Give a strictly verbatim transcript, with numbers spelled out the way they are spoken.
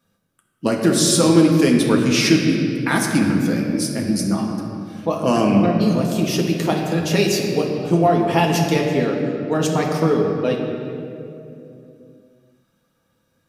Like, there's so many things where he should be asking her things, and he's not. Well, um, what I mean, like, he should be cutting to the chase. What, who are you? How did you get here? Where's my crew? Like,